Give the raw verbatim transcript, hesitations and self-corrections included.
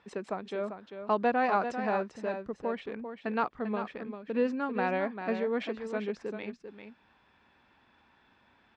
said Sancho. I'll bet I ought to have said proportion, and not promotion, but it is no matter, as your worship has understood me.